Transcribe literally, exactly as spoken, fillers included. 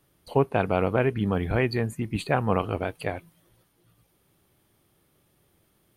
خود در برابر بیماریهای جنسی بیشتر مراقبت کرد.